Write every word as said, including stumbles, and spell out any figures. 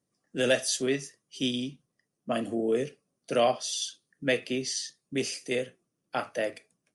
ddyletswydd, hi, mae'n hwyr, dros, megis, milltir, adeg.